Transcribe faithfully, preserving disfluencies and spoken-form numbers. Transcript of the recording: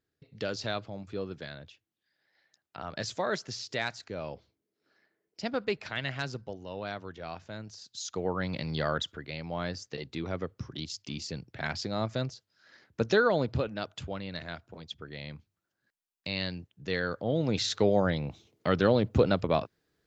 does have home field advantage. Um, as far as the stats go, Tampa Bay kind of has a below average offense, scoring and yards per game wise. They do have a pretty decent passing offense, but they're only putting up twenty and a half points per game. And they're only scoring, or they're only putting up about